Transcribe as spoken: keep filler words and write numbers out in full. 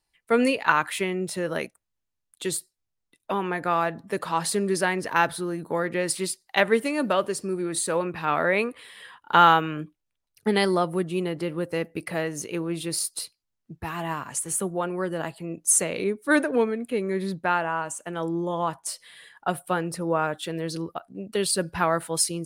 From the action to, like, just oh my god, the costume design is absolutely gorgeous. Just everything about this movie was so empowering. Um, and I love what Gina did with it because it was just badass. That's the one word that I can say for The Woman King. It was just badass and a lot of fun to watch. And there's a lo there's some powerful scenes